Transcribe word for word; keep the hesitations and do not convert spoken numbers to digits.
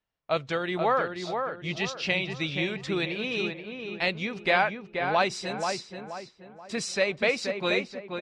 of dirty of words. Dirty words. You just change you just the U to an E, e, and you've got, and you've got license, license to say to basically, say basically